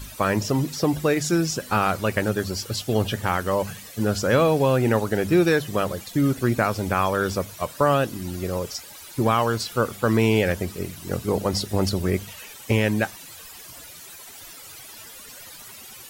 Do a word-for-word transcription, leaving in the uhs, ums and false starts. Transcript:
find some some places. Uh, like I know there's a, a school in Chicago, and they'll say, oh, well, you know, we're going to do this. We want like two, three thousand dollars up up front, and you know, it's two hours for, from me, and I think they you know do it once once a week. And